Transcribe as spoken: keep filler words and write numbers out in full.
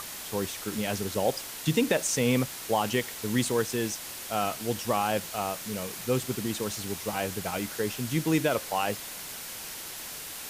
regulatory scrutiny as a result. Do you think that same logic, the resources uh, will drive, uh, you know, those with the resources will drive the value creation? Do you believe that applies?